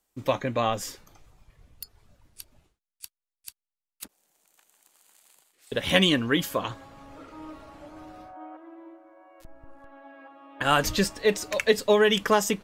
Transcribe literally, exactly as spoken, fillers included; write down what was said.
Fucking bars. Bit of Henny and Reefer. Uh, it's just, it's it's already classic